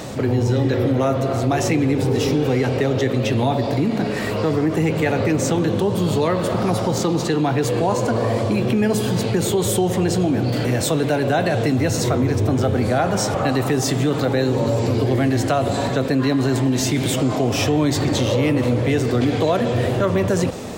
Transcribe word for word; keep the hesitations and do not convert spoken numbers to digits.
Previsão de acumulados mais cem milímetros de chuva aí até o dia vinte e nove, trinta, que obviamente requer a atenção de todos os órgãos para que nós possamos ter uma resposta e que menos pessoas sofram nesse momento. É, a solidariedade é atender essas famílias que estão desabrigadas. A Defesa Civil, através do, do Governo do Estado, já atendemos os municípios com colchões, kit higiene, limpeza, dormitório e obviamente as